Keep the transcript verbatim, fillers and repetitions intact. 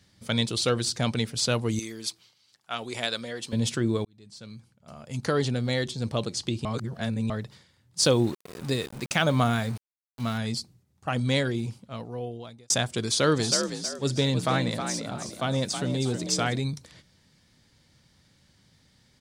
financial services company for several years. Uh, we had a marriage ministry where we did some uh, encouraging of marriages and public speaking. And so the the kind of my my primary uh, role, I guess, after the service, service was being in was finance. Being finance. Uh, finance for me was exciting.